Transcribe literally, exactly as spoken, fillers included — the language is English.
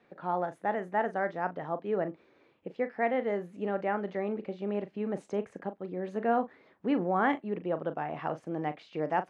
call us. That is that is our job to help you. And if your credit is, you know, down the drain because you made a few mistakes a couple years ago, we want you to be able to buy a house in the next year. That's